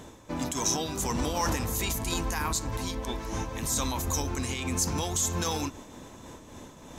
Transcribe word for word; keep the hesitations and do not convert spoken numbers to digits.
into a home for more than fifteen thousand people and some of Copenhagen's most known